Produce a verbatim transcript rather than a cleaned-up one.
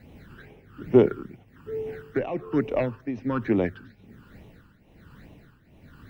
the, the output of these modulators.